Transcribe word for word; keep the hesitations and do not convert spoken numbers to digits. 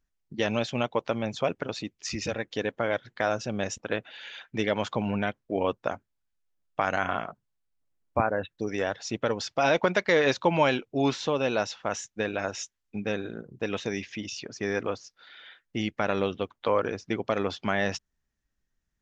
Ya no es una cuota mensual, pero sí, sí se requiere pagar cada semestre, digamos, como una cuota para, para estudiar. Sí, pero pues, pa- de cuenta que es como el uso de las fas- de las del- de los edificios y de los y para los doctores, digo, para los maestros.